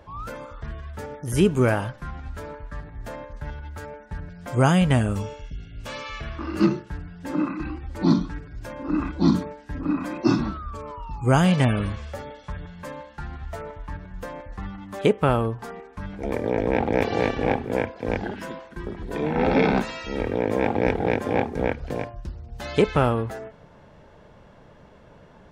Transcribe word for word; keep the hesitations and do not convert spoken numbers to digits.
Zebra, rhino, rhino, hippo, hippo,